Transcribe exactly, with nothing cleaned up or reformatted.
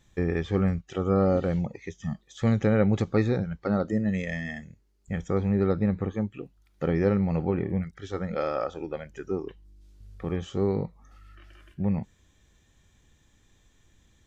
eh, suelen tratar en, suelen tener en muchos países, en España la tienen y en, y en Estados Unidos la tienen, por ejemplo, para evitar el monopolio, que una empresa tenga absolutamente todo. Por eso, bueno,